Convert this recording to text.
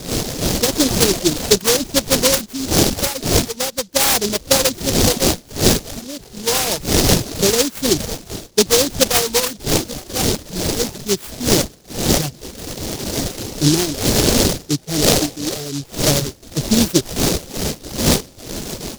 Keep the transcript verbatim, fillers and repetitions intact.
Second Corinthians, the grace of the Lord Jesus Christ and the love of God and the fellowship of the Holy Spirit be with you all. Galatians, the grace of our Lord Jesus Christ and the grace of His Spirit. And then we come to the um, uh, Ephesians.